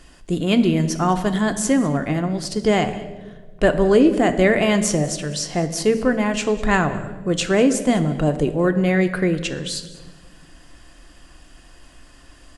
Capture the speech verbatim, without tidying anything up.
The Indians often hunt similar animals today, but believe that their ancestors had supernatural power which raised them above the ordinary creatures.